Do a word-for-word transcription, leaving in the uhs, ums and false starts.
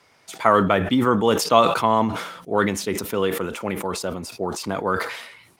powered by beaver blitz dot com, Oregon State's affiliate for the twenty-four seven Sports Network.